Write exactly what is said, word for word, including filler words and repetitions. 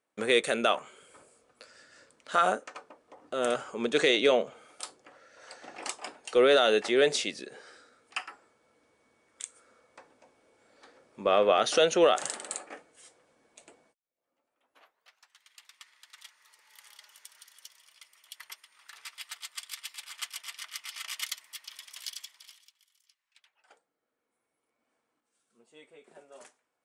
你们可以看到，它呃，我们就可以用 Gorilla 的极润起子，把它把它拴出来。我们其实可以看到，